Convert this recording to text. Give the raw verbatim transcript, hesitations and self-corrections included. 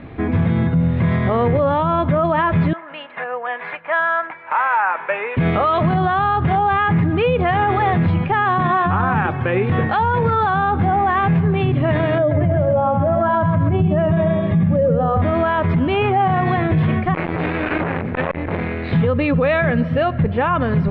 Oh, we'll all go out to meet her when she comes. Hi, babe. Oh, we'll all go out to meet her when she comes. Hi, babe. Oh, we'll all go out to meet her. We'll all go out to meet her. We'll all go out to meet her when she comes. She'll be wearing silk pajamas.